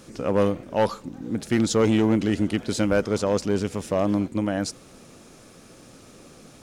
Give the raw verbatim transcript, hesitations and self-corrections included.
Aber auch mit vielen solchen Jugendlichen gibt es ein weiteres Ausleseverfahren und Nummer eins